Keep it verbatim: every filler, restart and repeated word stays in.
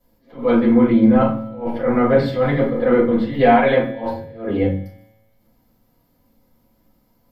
Valdemolina offre una versione che potrebbe conciliare le opposte teorie.